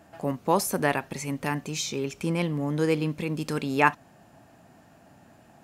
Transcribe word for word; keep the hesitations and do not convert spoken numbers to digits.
composta da rappresentanti scelti nel mondo dell'imprenditoria.